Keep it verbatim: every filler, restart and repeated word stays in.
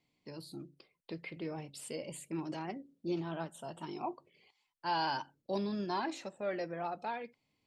Biliyorsun dökülüyor hepsi, eski model. Yeni araç zaten yok. Ee, Onunla şoförle beraber